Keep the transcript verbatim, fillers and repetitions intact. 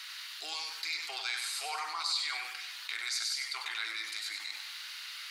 un tipo de formación que necesito que la identifiquen.